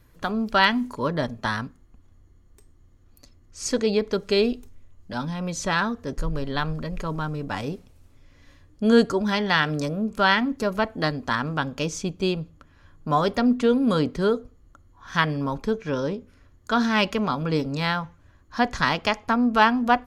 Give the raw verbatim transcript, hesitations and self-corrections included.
Tấm ván của đền tạm. Sức ghi giúp tôi ký, đoạn hai mươi sáu từ câu mười lăm đến câu ba mươi bảy. Ngươi cũng hãy làm những ván cho vách đền tạm bằng cây si tim, mỗi tấm trướng mười thước, hành một thước rưỡi, có hai cái mộng liền nhau. Hết thảy các tấm ván vách